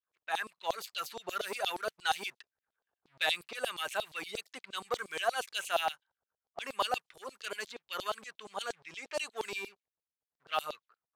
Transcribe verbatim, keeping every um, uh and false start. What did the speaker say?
Spam calls तसूभरही आवडत नाहीत. बँकेला माझा वैयक्तिक नंबर मिळालाच कसा? आणि मला फोन करण्याची परवानगी तुम्हाला दिली तरी कोणी? ग्राहक